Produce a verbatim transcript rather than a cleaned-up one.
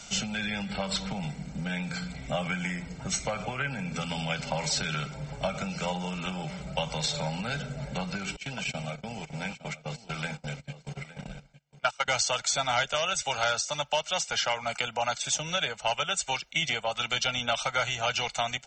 Շների ընթացքում մենք ավելի հստակորեն ենք դնում այդ հարցերը ակնկալելով պատասխաններ, դա դեռ չի նշանակում, որ մենք հաշտացրել ենք մեր դիրքորոշումները։ Նախագահ Սարգսյանը հայտարարեց, որ Հայաստանը պատրաստ է շարունակել բանակցությունները եւ հավելեց, որ իր եւ Ադրբեջանի նախագահի հաջորդ հանդիպումը